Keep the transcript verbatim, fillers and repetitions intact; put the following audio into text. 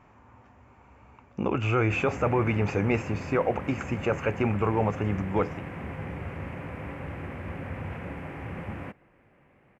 Ну, Джо, еще с тобой увидимся вместе. Все об их сейчас хотим к другому сходить в гости.